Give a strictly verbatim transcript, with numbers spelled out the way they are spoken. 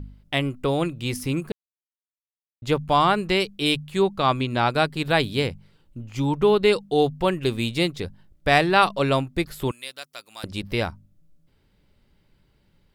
Anton Geesink Japan दे एकियो Kaminaga गी र्हाइयै judo दे open division च पैह्‌ला ओलंपिक सुन्ने दा तगमा जित्तेआ।